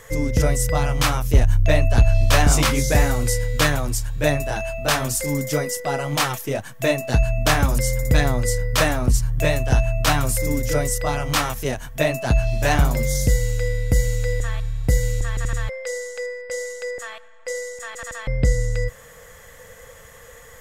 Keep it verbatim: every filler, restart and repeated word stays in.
Two joints parang mafia, benta, bounce. Sige bounce, bounce, benta, bounce. Two joints parang mafia, benta, bounce, bounce, bounce, benta, bounce. Two joints parang mafia, benta, bounce.